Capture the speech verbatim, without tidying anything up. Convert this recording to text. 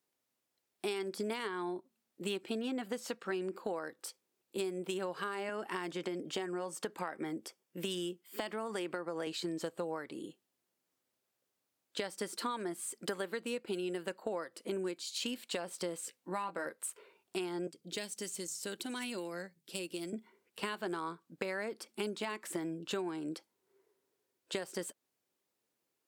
And now, the opinion of the Supreme Court in the Ohio Adjutant General's Department v. Federal Labor Relations Authority. Justice Thomas delivered the opinion of the court in which Chief Justice Roberts and Justices Sotomayor, Kagan, Kavanaugh, Barrett, and Jackson joined. Justice